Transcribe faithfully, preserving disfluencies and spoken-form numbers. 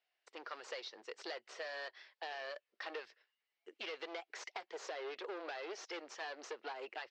in conversations. It's led to uh, kind of, you know, the next episode almost, in terms of like, I